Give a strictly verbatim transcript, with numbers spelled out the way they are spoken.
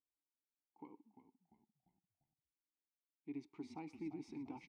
Quote, quote, quote, quote, quote. It is precisely this industrial